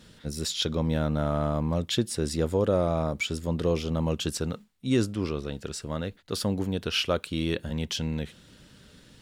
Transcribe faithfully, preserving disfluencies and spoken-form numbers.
ze Strzegomia na Malczyce, z Jawora przez Wądroże na Malczyce. No, jest dużo zainteresowanych. To są głównie też szlaki nieczynnych.